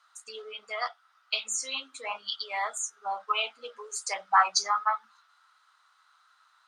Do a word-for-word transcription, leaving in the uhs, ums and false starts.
During the ensuing twenty years were greatly boosted by German